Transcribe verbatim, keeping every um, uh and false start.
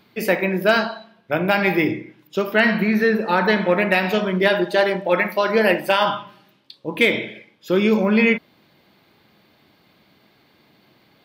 Second is the Ganga Nidhi. So friends, these is, are the important dams of India which are important for your exam. Okay. So you only need